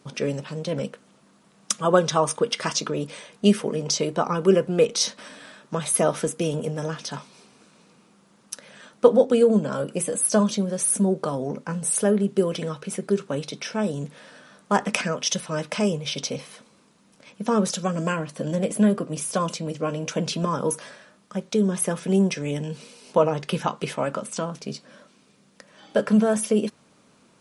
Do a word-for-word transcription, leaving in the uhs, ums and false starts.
during the pandemic. I won't ask which category you fall into, but I will admit myself as being in the latter. But what we all know is that starting with a small goal and slowly building up is a good way to train, like the Couch to five K initiative. If I was to run a marathon, then it's no good me starting with running twenty miles. I'd do myself an injury and, well, I'd give up before I got started. But conversely, if